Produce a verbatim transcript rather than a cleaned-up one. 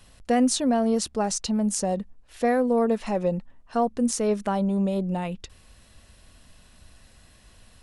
Then Sir Melias blessed him and said, Fair Lord of Heaven, help and save thy new-made knight.